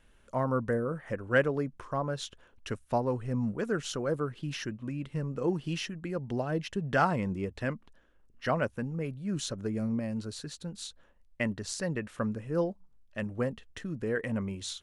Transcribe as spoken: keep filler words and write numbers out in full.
armor-bearer had readily promised to follow him whithersoever he should lead him, though he should be obliged to die in the attempt, Jonathan made use of the young man's assistance, and descended from the hill, and went to their enemies.